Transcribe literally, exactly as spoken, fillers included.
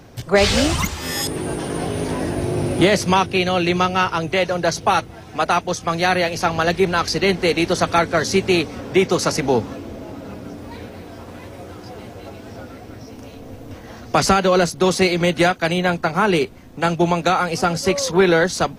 Greggy? Yes, Maki, no, lima nga ang dead on the spot matapos mangyari ang isang malagim na aksidente dito sa Carcar City, dito sa Cebu. Pasado alas dose trenta kaninang tanghali nang bumangga ang isang six-wheeler sa